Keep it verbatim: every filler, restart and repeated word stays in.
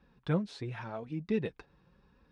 Don't see how he did it.